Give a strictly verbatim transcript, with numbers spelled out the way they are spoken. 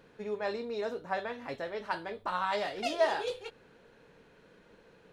ยูแมรี่มีแล้วสุดท้ายแม่งหายใจไม่ทันแม่งตายอ่ะไอ้เหี้ย